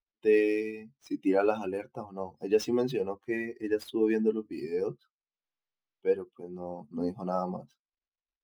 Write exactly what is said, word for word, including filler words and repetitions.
de si tira las alertas o no. Ella sí mencionó que ella estuvo viendo los videos, pero pues no, no dijo nada más.